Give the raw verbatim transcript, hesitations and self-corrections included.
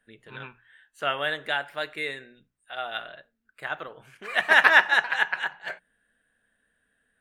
need to know. Mm. So I went and got fucking uh, Capital.